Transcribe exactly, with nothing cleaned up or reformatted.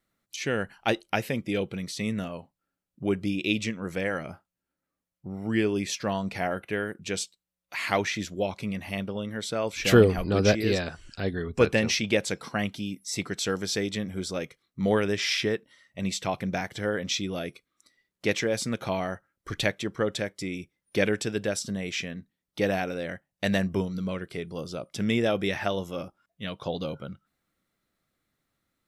Sure. I, I think the opening scene, though, would be Agent Rivera. Really strong character, just how she's walking and handling herself, showing True. how no, good that, she is. Yeah, I agree with but that. But then too. she gets a cranky Secret Service agent who's like, more of this shit, and he's talking back to her, and she like, get your ass in the car, protect your protectee, get her to the destination, get out of there, and then boom, the motorcade blows up. To me, that would be a hell of a, you know, cold open.